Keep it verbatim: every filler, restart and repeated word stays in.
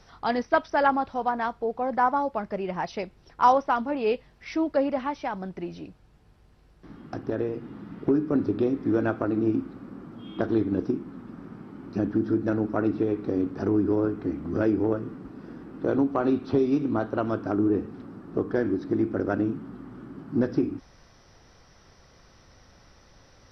અને સબ સલામત હોવાના પોકળ દાવાઓ પણ કરી રહ્યા છે। આવો સાંભળીએ શું કહી રહ્યા છે આ મંત્રીજી। અત્યારે કોઈ પણ જગ્યાએ પીવાના પાણીની તકલીફ નથી। જ્યાં જૂથ યોજનાનું પાણી છે કે ધરોઈ હોય કે ગુહાઈ હોય તો એનું પાણી છે એ જ માત્રામાં ચાલુ રહે તો ક્યાંય મુશ્કેલી પડવાની નથી।